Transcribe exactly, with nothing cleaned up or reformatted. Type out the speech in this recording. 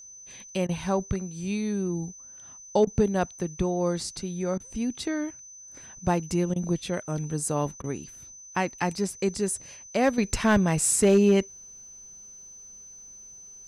in helping you open up the doors to your future by dealing with your unresolved grief. I, I just, it just, every time I say it,